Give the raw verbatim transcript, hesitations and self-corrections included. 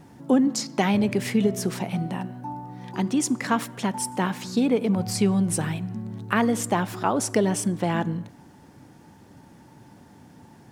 und deine Gefühle zu verändern. An diesem Kraftplatz darf jede Emotion sein. Alles darf rausgelassen werden.